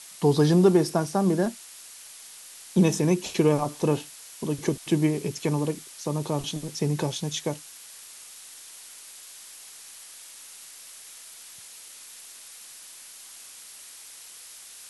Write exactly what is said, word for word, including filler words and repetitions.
dozajında beslensen bile yine seni kiloya attırır. Bu da kötü bir etken olarak sana karşına, senin karşına çıkar.